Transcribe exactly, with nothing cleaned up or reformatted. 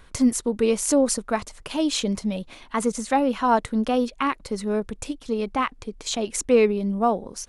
Acceptance will be a source of gratification to me, as it is very hard to engage actors who are particularly adapted to Shakespearean roles.